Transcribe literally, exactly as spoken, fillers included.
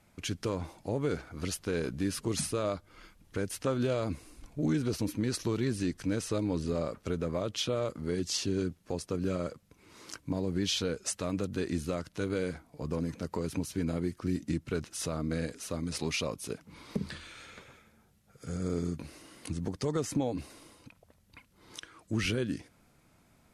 Čito ove vrste diskursa predstavlja u izvesnom smislu rizik ne samo za predavača, već postavlja malo više standarde i zahteve od onih na koje smo svi navikli i pred same, same slušaoce. E, zbog toga smo u želji